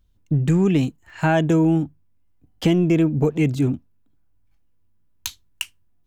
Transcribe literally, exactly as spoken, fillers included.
duule haa dow kendir boɗeejum.